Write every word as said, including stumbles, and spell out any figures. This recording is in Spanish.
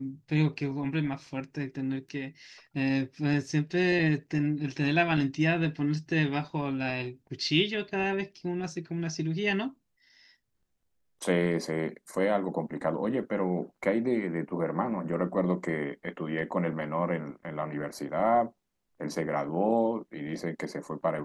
Pero qué hombre más fuerte tener que eh, pues, siempre ten- el tener la valentía de ponerte bajo la- el cuchillo cada vez que uno hace como una cirugía, ¿no? Sí, sí, fue algo complicado. Oye, pero ¿qué hay de, de tu hermano? Yo recuerdo que estudié con el menor en, en la universidad, él se graduó y dice que se fue para